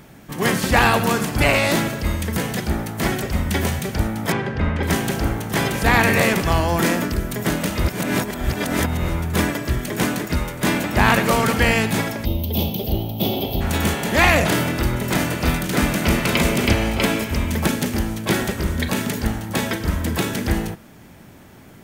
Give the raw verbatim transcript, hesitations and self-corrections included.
Wish I was dead. Saturday morning, gotta go to bed. Yeah.